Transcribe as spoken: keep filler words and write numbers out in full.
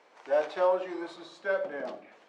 That tells you this is step down.